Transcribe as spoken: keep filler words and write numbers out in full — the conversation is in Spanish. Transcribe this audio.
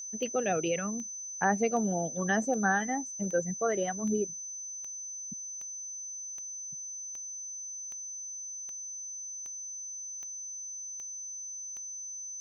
Atlántico lo abrieron hace como unas semanas, entonces podríamos ir.